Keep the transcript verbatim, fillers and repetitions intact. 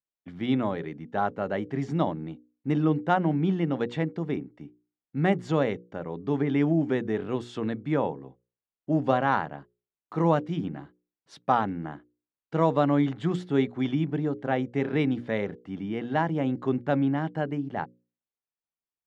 Vino ereditata dai trisnonni nel lontano millenovecentoventi. Mezzo ettaro dove le uve del rosso nebbiolo, uva rara, croatina, spanna, trovano il giusto equilibrio tra i terreni fertili e l'aria incontaminata dei laghi.